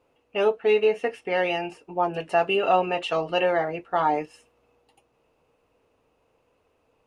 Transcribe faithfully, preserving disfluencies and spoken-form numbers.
No previous experience won the W. O. Mitchell Literary Prize.